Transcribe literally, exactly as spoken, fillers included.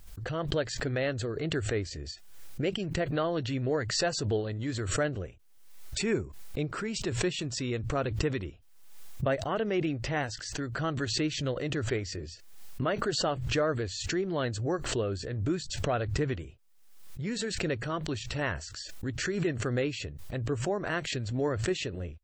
complex commands or interfaces, making technology more accessible and user-friendly. two. Increased efficiency and productivity. By automating tasks through conversational interfaces, Microsoft Jarvis streamlines workflows and boosts productivity. Users can accomplish tasks, retrieve information, and perform actions more efficiently,